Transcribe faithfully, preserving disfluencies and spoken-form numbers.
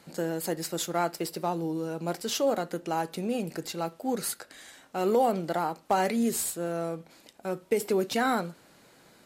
S-a desfășurat festivalul Mărțișor, atât la Tiumeni cât și la Kursk, Londra, Paris, peste ocean.